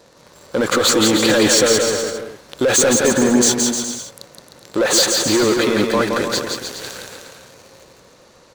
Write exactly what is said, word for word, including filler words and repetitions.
and across the U K, so less amphibians, less European bipeds.